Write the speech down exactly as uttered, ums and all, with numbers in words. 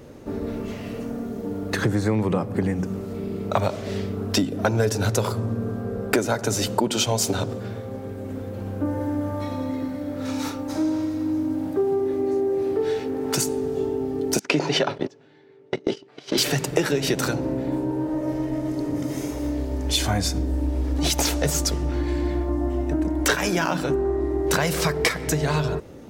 Die Revision wurde abgelehnt. Aber die Anwältin hat doch gesagt, dass ich gute Chancen habe. Das, das geht nicht, Abid. Ich, ich werde irre hier drin. Ich weiß. Nichts weißt du. Drei Jahre. Drei verkackte Jahre.